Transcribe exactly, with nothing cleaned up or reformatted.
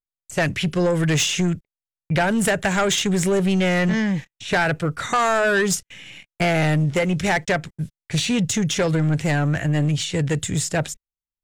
sent people over to shoot guns at the house she was living in, mm. shot up her cars, and then he packed up, because she had two children with him, and then he, she had the two steps.